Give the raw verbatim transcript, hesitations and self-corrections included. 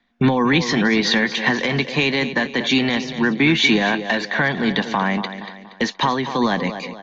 More recent research has indicated that the genus Rebutia, as currently defined, is polyphyletic.